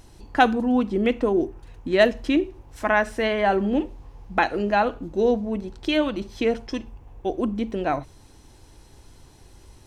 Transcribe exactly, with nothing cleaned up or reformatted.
kabaruuji météo yaltin fraseyal mum baɗngal goobuuji keewɗi ceertuɗi o udditngal